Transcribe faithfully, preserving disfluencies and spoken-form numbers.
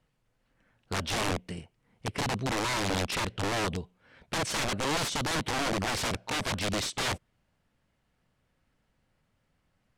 La gente, e credo pure noi in un certo modo, pensava che il nostro dentro uno di quei sarcofagi di stoffa